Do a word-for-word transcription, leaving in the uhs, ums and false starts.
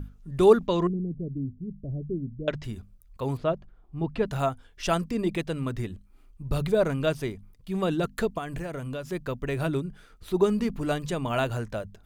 डोल पौर्णिमेच्या दिवशी पहाटे विद्यार्थी कंसात मुख्यतः शांतिनिकेतनमधील भगव्या रंगाचे किंवा लख्ख पांढऱ्या रंगाचे कपडे घालून सुगंधी फुलांच्या माळा घालतात.